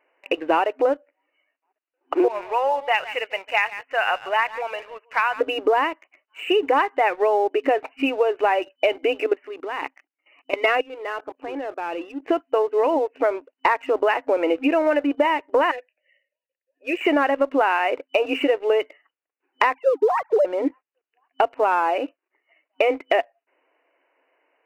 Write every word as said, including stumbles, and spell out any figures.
exotic look? For a role that should have been cast to a black woman who's proud to be black, she got that role because she was, like, ambiguously black. And now you're now complaining about it. You took those roles from actual black women. If you don't want to be back black, you should not have applied, and you should have let actual black women apply and uh,